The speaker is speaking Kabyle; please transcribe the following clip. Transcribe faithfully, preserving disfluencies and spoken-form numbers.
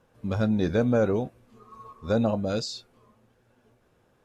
Mhenni d amaru, d aneɣmas.